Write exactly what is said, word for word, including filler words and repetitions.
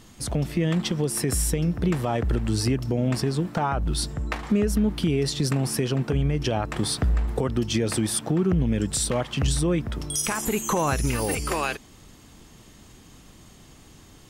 Confiante, você sempre vai produzir bons resultados, mesmo que estes não sejam tão imediatos. Cor do dia azul escuro, número de sorte dezoito. Capricórnio. Capricórnio.